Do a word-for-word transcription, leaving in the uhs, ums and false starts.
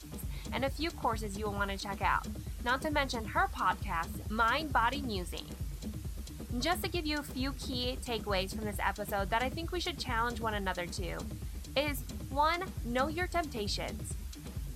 and a few courses you will want to check out, not to mention her podcast, Mind Body Musing. Just to give you a few key takeaways from this episode that I think we should challenge one another to is, one, know your temptations.